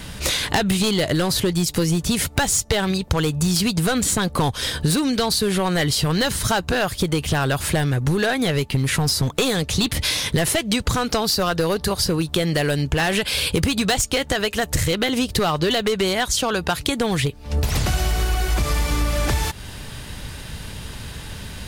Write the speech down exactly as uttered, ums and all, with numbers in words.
Abbeville lance le dispositif Passe Permis pour les dix-huit vingt-cinq ans. Zoom dans ce journal sur neuf rappeurs qui déclarent leur flamme à Boulogne avec une chanson et un clip. La fête du printemps sera de retour ce week-end à Lone Plage. Et puis du basket avec la très belle victoire de la B B R sur le parquet d'Angers.